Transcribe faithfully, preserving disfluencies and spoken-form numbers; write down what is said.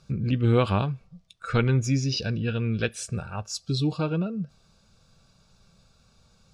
Liebe Hörer, können Sie sich an Ihren letzten Arztbesuch erinnern?